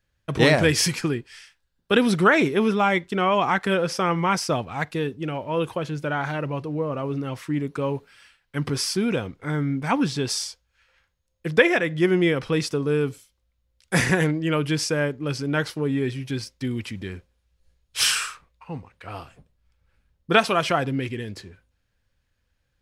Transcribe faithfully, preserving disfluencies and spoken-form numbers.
a point yeah. basically. But it was great. It was like, you know, I could assign myself. I could, you know, all the questions that I had about the world, I was now free to go and pursue them. And that was just, if they had given me a place to live and, you know, just said, listen, next four years, you just do what you do. Oh my God. But that's what I tried to make it into.